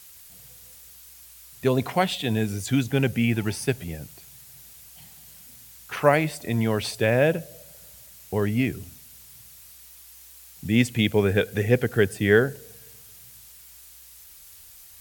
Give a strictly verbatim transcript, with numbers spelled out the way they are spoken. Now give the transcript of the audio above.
The only question is, is who's going to be the recipient? Christ in your stead or you? These people, the, the hypocrites here,